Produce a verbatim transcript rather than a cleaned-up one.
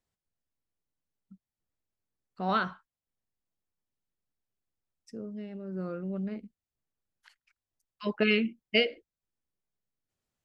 Có à? Chưa nghe bao giờ luôn đấy. Ok. Thế